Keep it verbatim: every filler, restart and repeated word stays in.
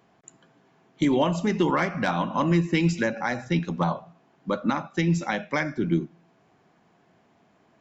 He wants me to write down only things that I think about, but not things I plan to do.